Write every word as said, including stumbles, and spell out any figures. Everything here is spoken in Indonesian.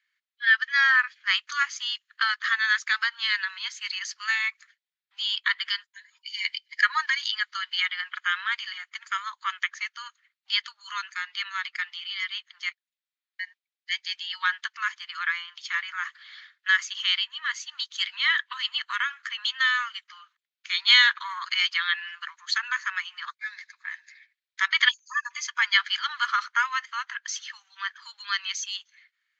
Nah, benar. Nah, itulah si, eee, tahanan Azkaban-nya, namanya Sirius Black. Di adegan iya, di kamu kan tadi ingat tuh di adegan pertama dilihatin kalau konteksnya tuh dia tuh buron kan, dia melarikan diri dari penjara dan dan jadi wanted lah, jadi orang yang dicari lah. Nah, si Harry ini masih mikirnya, "Oh, ini orang kriminal," gitu. Kayaknya, "Oh, ya jangan berurusan lah sama ini orang," gitu kan. Tapi ternyata nanti sepanjang film bakal ketahuan kalau ter si hubungan hubungannya si